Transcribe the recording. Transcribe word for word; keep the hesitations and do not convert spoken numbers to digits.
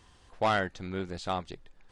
required to move this object.